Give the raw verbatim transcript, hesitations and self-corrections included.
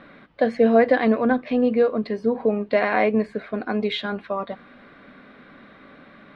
dass wir heute eine unabhängige Untersuchung der Ereignisse von Andishan fordern.